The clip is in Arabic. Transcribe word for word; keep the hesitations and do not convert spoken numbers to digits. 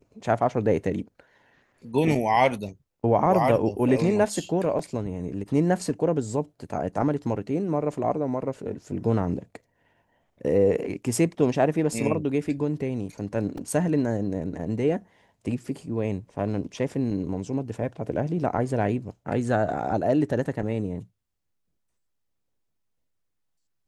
مش عارف عشر دقايق تقريبا. جون و- وعارضة. وعارضه، وعارضة في أول والاثنين نفس ماتش. الكوره اصلا، يعني الاثنين نفس الكوره بالظبط، اتع- اتعملت مرتين، مره في العارضه ومره في في الجون عندك. آه، كسبت ومش عارف ايه، بس امم. برضه جه فيك جون تاني، فانت سهل ان ان إن انديه تجيب فيك جوان. فانا شايف ان المنظومه الدفاعيه بتاعت الاهلي لا، عايزه لعيبه، عايزه على الاقل ثلاثه كمان يعني.